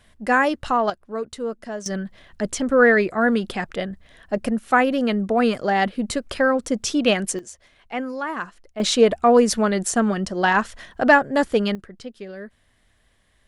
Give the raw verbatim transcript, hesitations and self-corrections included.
Guy Pollock wrote to a cousin, a temporary army captain, a confiding and buoyant lad who took Carol to tea dances and laughed, as she had always wanted someone to laugh, about nothing in particular.